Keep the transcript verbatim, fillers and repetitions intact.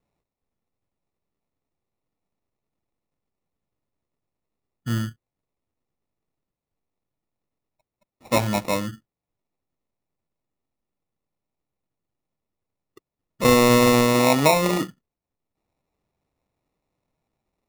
إمم، فاهمك أيوه. آآ والله